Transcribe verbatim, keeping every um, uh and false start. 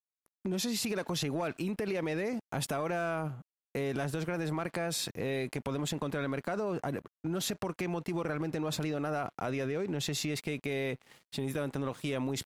no sé si sigue la cosa igual. Intel y A M D, hasta ahora eh, las dos grandes marcas eh, que podemos encontrar en el mercado. No sé por qué motivo realmente no ha salido nada a día de hoy. No sé si es que, que se necesita una tecnología muy,